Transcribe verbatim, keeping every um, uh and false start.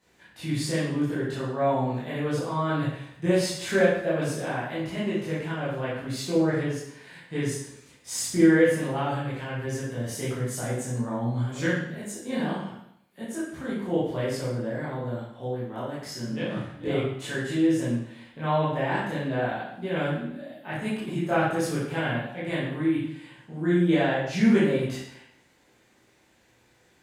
to send Luther to Rome. And it was on this trip that was uh, intended to kind of like restore his his spirits and allow him to kind of visit the sacred sites in Rome. Sure. It's, you know, it's a pretty cool place over there, all the holy relics and yeah, big yeah. churches and, and all of that. And, uh, you know, I think he thought this would kind of, again, re, rejuvenate